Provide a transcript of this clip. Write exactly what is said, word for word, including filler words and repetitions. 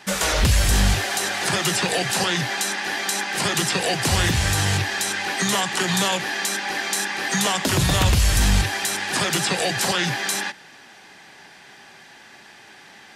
Predator or prey, predator or prey. Knock him out, knock him out. Predator or prey.